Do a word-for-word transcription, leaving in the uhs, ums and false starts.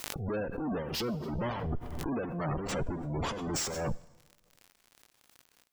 وإلى جلب البعض إلى المعرفة المخلصة.